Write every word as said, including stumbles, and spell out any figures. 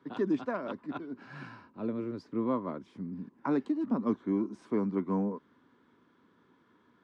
Kiedyś tak. Ale możemy spróbować. Ale kiedy pan odkrył swoją drogą